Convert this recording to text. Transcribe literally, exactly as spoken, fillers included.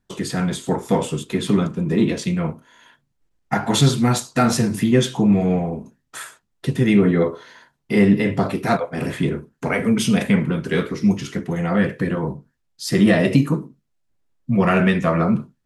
que sean esforzosos, que eso lo entendería, sino a cosas más tan sencillas como, ¿qué te digo yo? El empaquetado, me refiero. Por ejemplo, es un ejemplo, entre otros muchos que pueden haber, pero ¿sería ético, moralmente hablando?